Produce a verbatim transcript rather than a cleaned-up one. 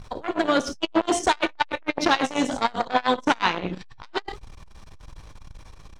one of the most famous sci-fi franchises of all time.